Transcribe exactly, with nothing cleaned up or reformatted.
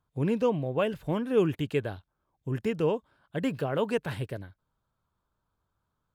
ᱩᱱᱤ ᱫᱚ mobile phone ᱨᱮᱭ ᱩᱞᱴᱤ ᱠᱮᱫᱟ ᱾ ᱩᱞᱴᱤ ᱫᱚ ᱟᱹᱰᱤ ᱜᱟᱲᱚ ᱜᱮ ᱛᱟᱦᱮᱸ ᱠᱟᱱᱟ ᱾